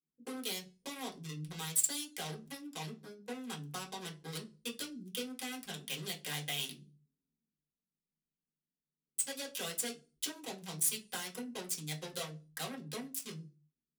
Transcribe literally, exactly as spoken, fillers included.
軍嘅科學園同埋西九香港故宮文化博物館亦都已經加強警力戒備。七一在即，中共同時大公報前日報導，九龍東朝